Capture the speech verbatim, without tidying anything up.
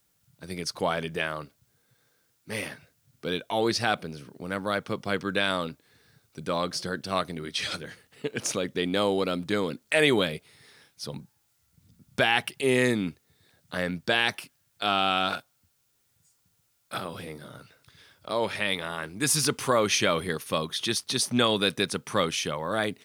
I think it's quieted down. Man, but it always happens. Whenever I put Piper down, the dogs start talking to each other. It's like they know what I'm doing. Anyway, so I'm back in. I am back. Uh, oh, hang on. Oh, hang on. This is a pro show here, folks. Just just know that it's a pro show, all right?